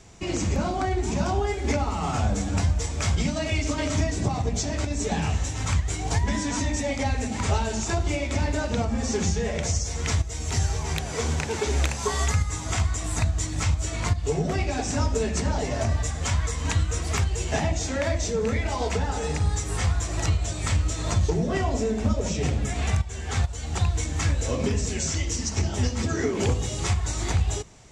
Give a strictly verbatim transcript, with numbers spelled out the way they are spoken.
He's going, going, gone. You ladies like this poppin', check this out. Mister Six ain't got, uh, Snooki ain't got nothing on Mister Six. We got something to tell you. Extra, extra, read all about it. Wheels in motion. Oh, Mister Six is coming through.